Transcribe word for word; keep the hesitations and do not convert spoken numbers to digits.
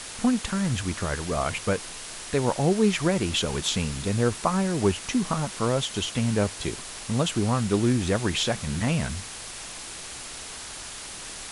Twenty times we tried to rush, but they were always ready, so it seemed, and their fire was too hot for us to stand up to, unless we wanted to lose every second man.